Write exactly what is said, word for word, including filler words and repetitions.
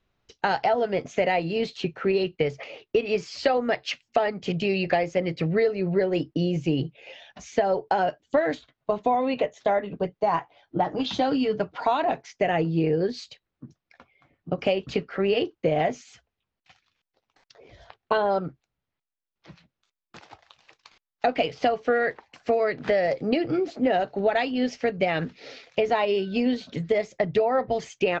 uh, elements that I used to create this. It is so much fun to do, you guys, and it's really, really easy. So uh, first, before we get started with that, let me show you the products that I used, okay, to create this. Um, okay, so for For the Newton's Nook, what I use for them is I used this adorable stamp